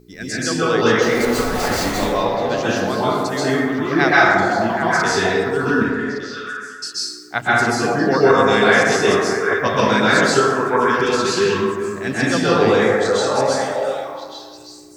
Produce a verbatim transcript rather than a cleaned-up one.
The N C double A Division one and two have to be compensated for their duties. After the Supreme Court of the United States upheld the Ninth Circuit Court of Appeals decision, N C double A